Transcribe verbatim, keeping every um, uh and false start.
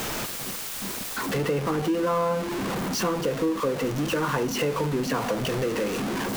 你哋快啲啦，三隻都佢哋依家喺車公廟站等緊你哋，